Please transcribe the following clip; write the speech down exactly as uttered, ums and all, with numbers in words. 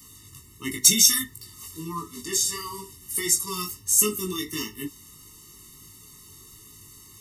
like a t-shirt or a dish towel, face cloth, something like that. And